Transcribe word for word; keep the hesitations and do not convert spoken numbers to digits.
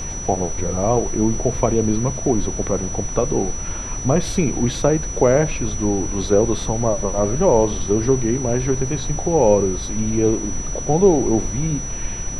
de forma geral, eu faria a mesma coisa, eu compraria um computador. Mas sim, os side quests do, do Zelda são maravilhosos. Eu joguei mais de oitenta e cinco horas e eu, quando eu vi